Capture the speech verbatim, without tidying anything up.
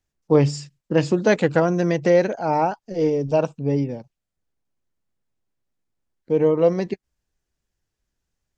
Pues resulta que acaban de meter a eh, Darth Vader, pero lo han metido,